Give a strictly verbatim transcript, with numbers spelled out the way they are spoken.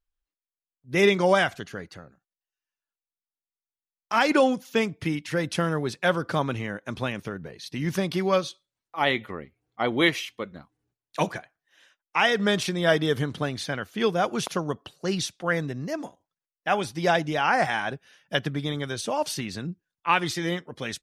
They didn't go after Trey Turner. I don't think, Pete, Trey Turner was ever coming here and playing third base. Do you think he was? I agree. I wish, but no. Okay. I had mentioned the idea of him playing center field. That was to replace Brandon Nimmo. That was the idea I had at the beginning of this offseason. Obviously, they didn't replace